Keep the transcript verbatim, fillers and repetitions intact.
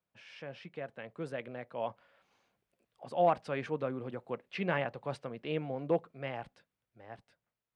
sikertelen közegnek a, az arca is odaül, hogy akkor csináljátok azt, amit én mondok, mert, mert